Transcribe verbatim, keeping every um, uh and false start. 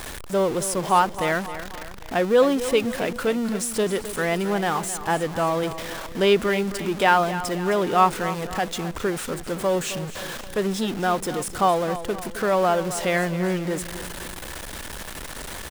though it was so hot there. I really think I couldn't have stood it for anyone else, added Dolly, laboring to be gallant and really offering a touching proof of devotion, for the heat melted his collar, took the curl out of his hair, and ruined his